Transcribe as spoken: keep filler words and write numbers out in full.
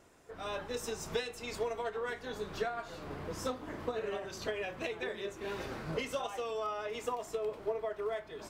Uh, this is Vince, he's one of our directors, and Josh is somewhere playing on this train, I think. There he is. He's also, uh, he's also one of our directors.